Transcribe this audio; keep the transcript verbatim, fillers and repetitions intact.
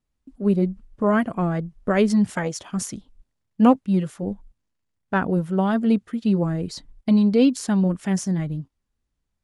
quick-witted, bright-eyed, brazen-faced hussy, not beautiful, but with lively, pretty ways, and indeed somewhat fascinating.